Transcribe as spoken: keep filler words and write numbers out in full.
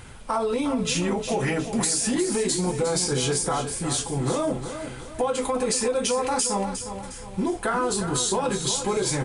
Além de ocorrer possíveis mudanças de estado físico ou não, pode acontecer a dilatação. No caso dos sólidos, por exemplo,